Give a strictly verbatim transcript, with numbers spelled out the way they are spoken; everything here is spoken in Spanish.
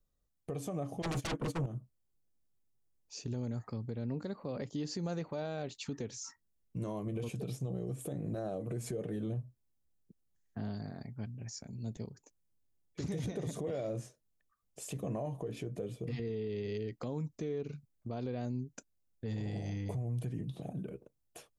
Persona, juegos de persona. Sí lo conozco, pero nunca lo he jugado. Es que yo soy más de jugar shooters. No, a mí los shooters no me gustan nada, me parece horrible. Ah, con razón, no te gusta. ¿Qué shooters juegas? Sí conozco el shooters. ¿No? Eh, Counter, Valorant. Eh... Oh, Counter y Valorant.